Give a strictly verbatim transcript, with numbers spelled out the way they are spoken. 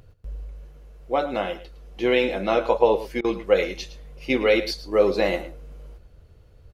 One night, during an alcohol-fueled rage, he rapes Roseanne.